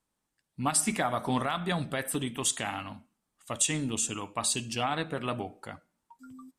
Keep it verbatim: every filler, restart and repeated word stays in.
Masticava con rabbia un pezzo di toscano, facendoselo passeggiare per la bocca.